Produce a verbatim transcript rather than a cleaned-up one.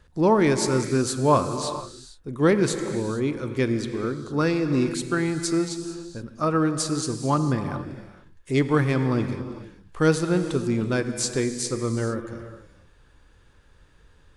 Gloria says this was, the greatest glory of Gettysburg lay in the experiences and utterances of one man, Abraham Lincoln, President of the United States of America.